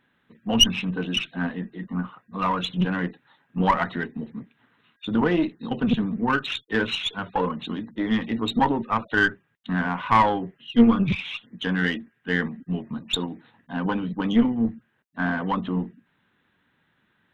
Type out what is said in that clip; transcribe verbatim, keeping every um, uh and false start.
motion synthesis, uh, it, it can allow us to generate more accurate movement. So the way OpenSim works is uh, following. So it, it was modeled after uh, how humans generate their movement. So uh, when when you uh, want to